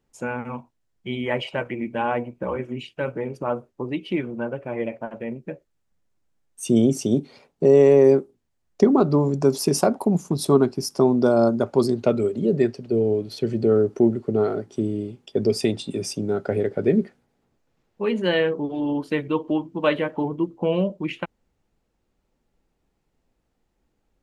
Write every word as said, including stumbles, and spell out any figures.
e a estabilidade. Então, existe também os lados positivos, né, da carreira acadêmica. Sim, sim. É, tem uma dúvida, você sabe como funciona a questão da, da aposentadoria dentro do, do servidor público na, que, que é docente, assim, na carreira acadêmica? Pois é, o servidor público vai de acordo com o